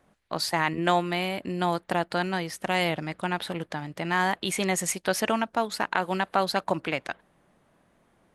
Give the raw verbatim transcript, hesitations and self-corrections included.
O sea, no me, no trato de no distraerme con absolutamente nada. Y si necesito hacer una pausa, hago una pausa completa.